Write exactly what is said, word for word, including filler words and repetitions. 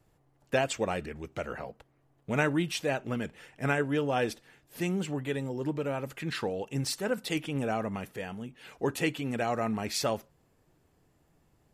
That's what I did with BetterHelp. When I reached that limit and I realized things were getting a little bit out of control, instead of taking it out on my family or taking it out on myself